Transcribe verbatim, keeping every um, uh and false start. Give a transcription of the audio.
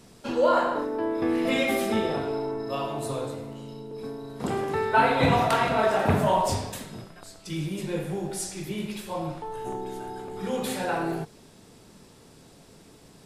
Ohr? Hilf mir! Warum sollte ich? Leih mir noch einmal deine Worte. Die Liebe wuchs, gewiegt vom Blutverlangen.